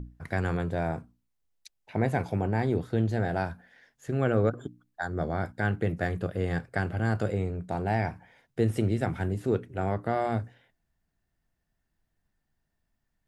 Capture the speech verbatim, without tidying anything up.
กันอะมันจะทำให้สังคมมันน่าอยู่ขึ้นใช่ไหมล่ะซึ่งว่าเราก็คิดเหมือนกันแบบว่าการเปลี่ยนแปลงตัวเองอะการพัฒนาตัวเองตอนแรกอะเป็นสิ่งที่สำคัญที่สุดแล้วก็